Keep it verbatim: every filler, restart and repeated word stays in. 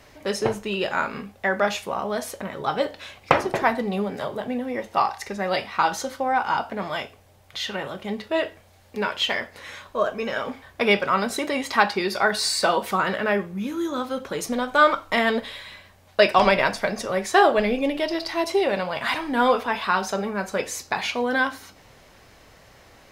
This is the um, Airbrush Flawless, and I love it. If you guys have tried the new one though, let me know your thoughts, because I like have Sephora up and I'm like, should I look into it? Not sure. Well, let me know. Okay, but honestly, these tattoos are so fun and I really love the placement of them. And like all my dance friends are like, so when are you gonna get a tattoo? And I'm like, I don't know if I have something that's like special enough.